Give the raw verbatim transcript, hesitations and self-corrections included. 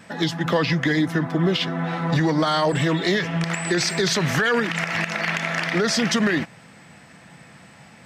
is because you gave him permission. You allowed him in. It's, it's a very, listen to me.